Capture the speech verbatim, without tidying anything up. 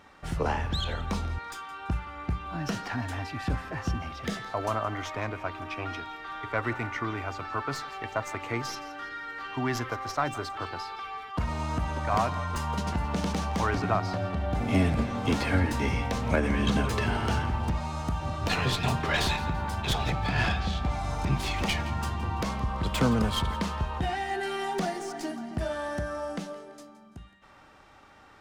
Flat circle. Why is it time has you so fascinated? I want to understand if I can change it. If everything truly has a purpose, if that's the case, who is it that decides this purpose? God? Or is it us? In eternity, where there is no time, there is no present. There's only past and future. Deterministic.